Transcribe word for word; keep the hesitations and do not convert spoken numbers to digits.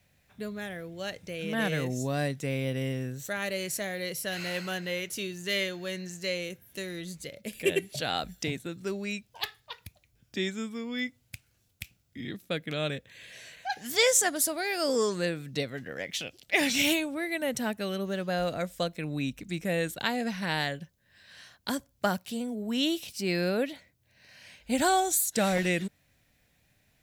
No matter what day no it is. No matter what day it is. Friday, Saturday, Sunday, Monday, Tuesday, Wednesday, Thursday. Good job. Days of the week. Days of the week. You're fucking on it. This episode, we're going to go a little bit of a different direction. Okay, we're going to talk a little bit about our fucking week because I have had a fucking week, dude. It all started